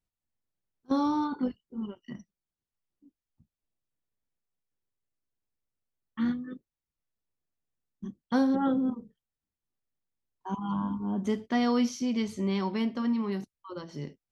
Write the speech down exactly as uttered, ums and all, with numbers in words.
ああ、そういうことね。あーあー、あー、絶対美味しいですね。お弁当にも良さそうだし。